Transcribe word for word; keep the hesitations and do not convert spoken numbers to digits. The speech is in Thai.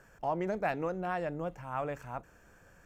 อ๋อมีตั้งแต่นวดหน้ายันนวดเท้าเลยครับ